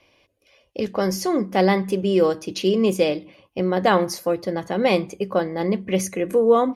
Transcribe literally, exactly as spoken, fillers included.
Il-konsum tal-antibiotiċi niżel imma dawn sfortunatament ikollna nippreskrivuhom